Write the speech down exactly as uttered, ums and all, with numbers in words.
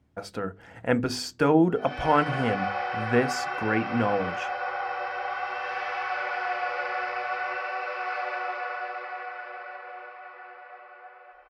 master and bestowed upon him this great knowledge.